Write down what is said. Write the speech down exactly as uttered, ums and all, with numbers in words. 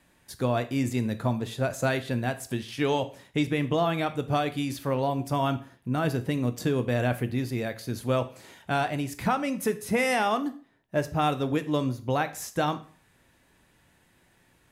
Guy is in the conversation, that's for sure. He's been blowing up the pokies for a long time, knows a thing or two about aphrodisiacs as well. Uh, and he's coming to town as part of the Whitlam's Black Stump